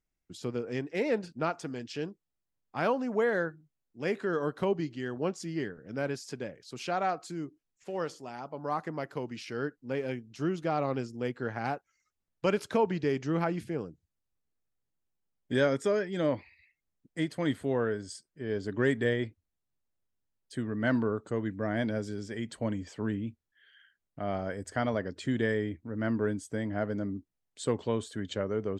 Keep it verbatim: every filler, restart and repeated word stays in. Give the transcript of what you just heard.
So the and and not to mention, I only wear Laker or Kobe gear once a year, and that is today. So shout out to Forest Lab. I'm rocking my Kobe shirt. Uh, Drew's got on his Laker hat, but it's Kobe Day. Drew, how you feeling? Yeah, it's a, you know, eight twenty-four is is a great day to remember Kobe Bryant, as is eight twenty-three. Uh, it's kind of like a two-day remembrance thing, having them so close to each other, those